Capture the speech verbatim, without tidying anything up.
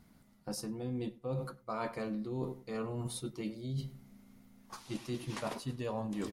À cette même époque, Barakaldo et Alonsotegui étaient une partie d'Erandio.